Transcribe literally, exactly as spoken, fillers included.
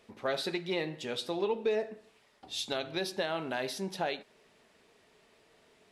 Press it again just a little bit. Snug this down nice and tight.